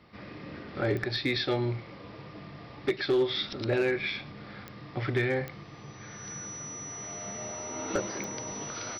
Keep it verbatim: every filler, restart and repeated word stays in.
Uh, you can see some pixels, letters over there. But